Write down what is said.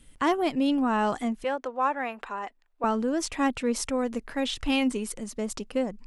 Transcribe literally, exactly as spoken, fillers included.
I went meanwhile and filled the watering pot, while Louis tried to restore the crushed pansies as best he could.